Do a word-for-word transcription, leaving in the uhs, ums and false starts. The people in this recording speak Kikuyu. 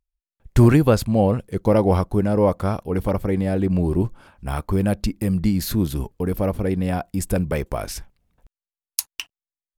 Two Rivers Mall ĩkoragwo hakuhĩ na Rwaka ũrĩ barabara-inĩ ya Limuru na hakuhĩ na T M D Isuzu ũrĩ barabara-inĩ ya Eastern Bypass.